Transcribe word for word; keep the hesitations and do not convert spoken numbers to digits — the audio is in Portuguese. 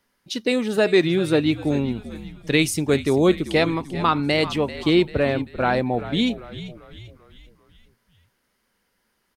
A gente tem o José Berrios ali com três vírgula cinquenta e oito, que é uma média ok para a M L B.